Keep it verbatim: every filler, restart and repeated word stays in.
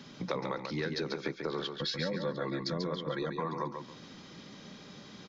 del maquillatge d'efectes especials a realitzar les variables del